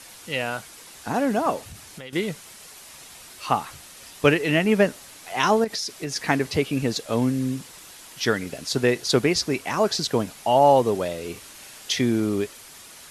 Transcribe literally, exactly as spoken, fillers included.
Yeah. I don't know. Maybe. Huh. But in any event, Alex is kind of taking his own journey then. So they, so basically Alex is going all the way to